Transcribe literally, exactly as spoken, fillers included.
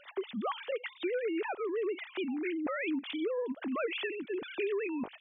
What experience in relate to your emotions and feelings?